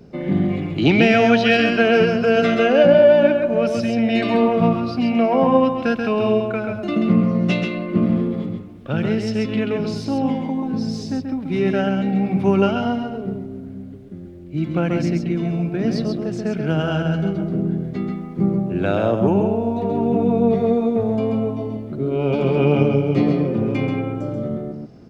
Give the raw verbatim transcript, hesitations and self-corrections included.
Y me oyes desde lejos y mi voz no te toca. Parece que los ojos se te hubieran volado y parece que un beso te cerrara la boca.